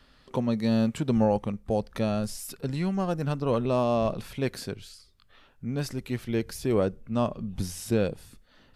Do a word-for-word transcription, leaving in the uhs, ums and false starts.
Welcome again to the Moroccan podcast. اليوم غادي نهضروا على الفليكسرز، الناس اللي كيفليكسيو عندنا بزاف.